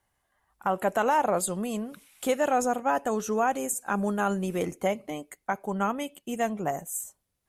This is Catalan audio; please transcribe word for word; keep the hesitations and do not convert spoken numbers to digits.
El català, resumint, queda reservat a usuaris amb un alt nivell tècnic, econòmic i d'anglès.